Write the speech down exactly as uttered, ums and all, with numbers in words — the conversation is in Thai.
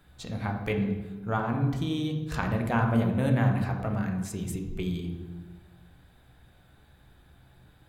นะครับเป็นร้านที่ขายนาฬิกามาอย่างเนิ่นนานนะครับประมาณสี่สิบปี